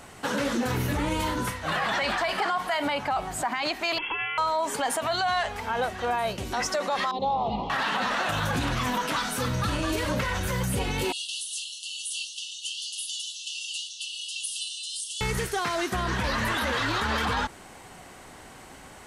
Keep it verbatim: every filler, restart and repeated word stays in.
They've taken off their makeup, so how are you feeling, girls? Let's have a look. I look great. I've still got mine on. It's a story from